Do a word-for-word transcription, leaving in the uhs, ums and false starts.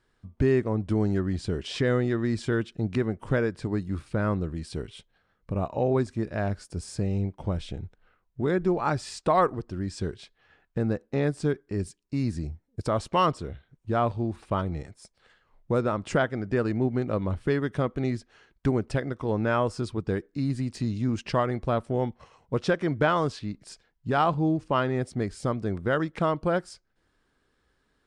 Big on doing your research, sharing your research, and giving credit to where you found the research. But I always get asked the same question. Where do I start with the research? And the answer is easy. It's our sponsor, Yahoo Finance. Whether I'm tracking the daily movement of my favorite companies, doing technical analysis with their easy-to-use charting platform, or checking balance sheets, Yahoo Finance makes something very complex